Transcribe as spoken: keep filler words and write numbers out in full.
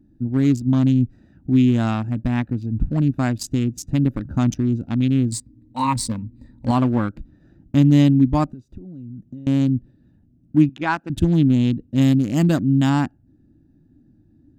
raise money. We uh, had backers in twenty-five states, ten different countries. I mean, it is awesome. A lot of work. And then we bought this tooling, and we got the tooling made, and it ended up not